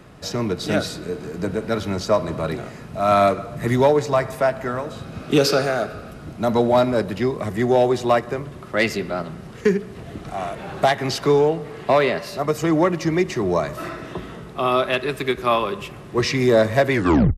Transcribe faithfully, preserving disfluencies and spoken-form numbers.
I assume that since yes. uh, that, that doesn't insult anybody. No. Uh, have you always liked fat girls? Yes, I have. Number one, uh, did you have you always liked them? Crazy about them. uh, back in school? Oh, yes. Number three, where did you meet your wife? Uh, at Ithaca College. Was she uh, heavy?